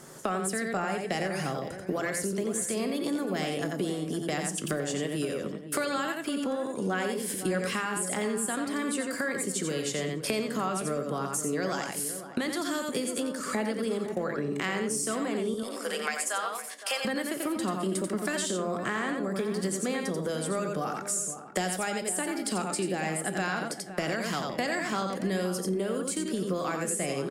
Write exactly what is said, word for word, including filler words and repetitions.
Sponsored by BetterHelp. What are some things standing in the way of being the best version of you? For a lot of people, life, your past, and sometimes your current situation can cause roadblocks in your life. Mental health is incredibly important, and so many, including myself, can benefit from talking to a professional and working to dismantle those roadblocks. That's why I'm excited to talk to you guys about BetterHelp. BetterHelp knows no two people are the same,